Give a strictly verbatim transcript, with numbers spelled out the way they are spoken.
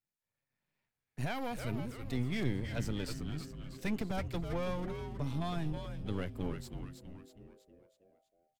How often do you, as a listener, think about the world behind the records?